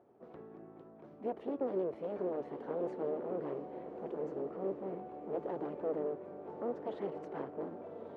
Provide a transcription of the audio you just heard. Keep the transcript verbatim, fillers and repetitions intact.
Wir pflegen einen fairen und vertrauensvollen Umgang mit unseren Kunden, Mitarbeitenden und Geschäftspartnern.